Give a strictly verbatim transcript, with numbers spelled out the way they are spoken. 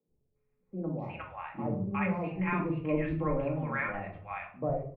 Seen them live. I've seen them live. I've seen how he can just throw people around and it's wild. But